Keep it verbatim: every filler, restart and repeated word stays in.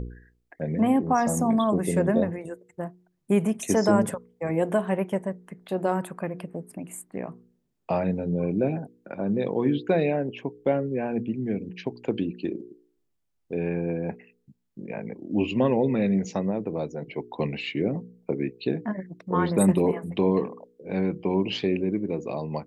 Hani Ne yaparsa insan ona alışıyor değil mi vücudunda vücut bir de? Yedikçe daha kesin çok yiyor ya da hareket ettikçe daha çok hareket etmek istiyor. aynen öyle. Hani o yüzden yani çok ben yani bilmiyorum çok tabii ki e, yani uzman olmayan insanlar da bazen çok konuşuyor tabii ki. Evet, O yüzden maalesef ne do yazık ki. doğru evet, doğru şeyleri biraz almak